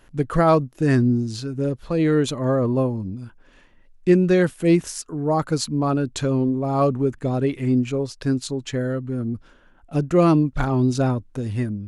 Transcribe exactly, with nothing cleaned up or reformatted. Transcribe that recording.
The crowd thins, the players are alone. In their faith's raucous monotone, loud with gaudy angels, tinsel cherubim, a drum pounds out the hymn.